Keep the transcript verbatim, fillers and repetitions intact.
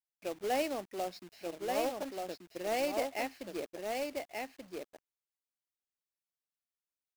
Probleemoplossend probleemoplossend brede en verdiepen. Brede en verdiepen.